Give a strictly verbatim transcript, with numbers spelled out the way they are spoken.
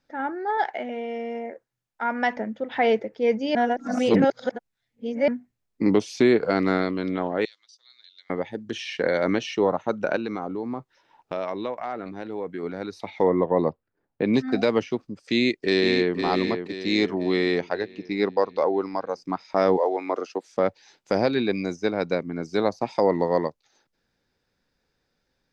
عامة آه، عامة طول حياتك هي دي نقطة. هي زي بصي انا من نوعيه مثلا اللي ما بحبش امشي ورا حد قال لي معلومه. آه، الله اعلم هل هو بيقولها لي صح ولا غلط. النت مم. ده بشوف فيه آه، معلومات كتير وحاجات كتير برضه اول مره اسمعها واول مره اشوفها. فهل اللي منزلها ده منزلها صح ولا غلط؟